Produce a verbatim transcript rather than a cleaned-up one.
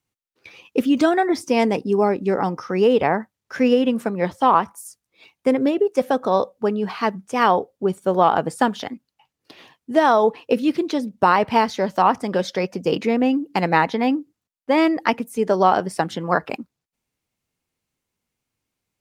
If you don't understand that you are your own creator, creating from your thoughts, then it may be difficult when you have doubt with the law of assumption. Though, if you can just bypass your thoughts and go straight to daydreaming and imagining, then I could see the law of assumption working.